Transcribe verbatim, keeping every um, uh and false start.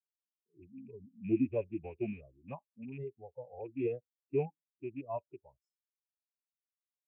मोदी साहब की बातों में आ गई ना, उन्होंने एक मौका और दिया है। क्यों? क्योंकि आपके पास